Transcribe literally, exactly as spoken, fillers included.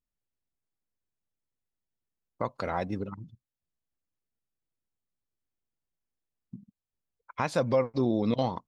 فكر عادي براحتك. حسب برضو نوع